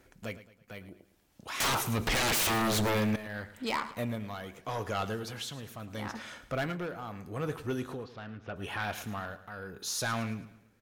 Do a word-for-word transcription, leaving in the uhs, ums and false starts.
like like half of a pair of shoes were in there. Yeah. And then like, oh god, there was there's so many fun things. Yeah. But I remember um, one of the really cool assignments that we had from our, our sound